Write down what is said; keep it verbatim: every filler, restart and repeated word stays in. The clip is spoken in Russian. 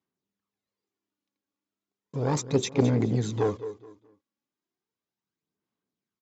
Ласточкино гнездо.